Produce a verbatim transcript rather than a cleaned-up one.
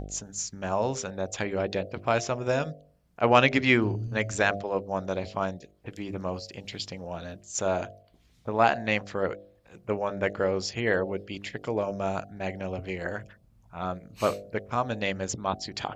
tastes and smells, and that's how you identify some of them. I want to give you an example of one that I find to be the most interesting one. It's uh, the Latin name for the one that grows here would be Tricholoma magnivelare, um, but the common name is Matsutake.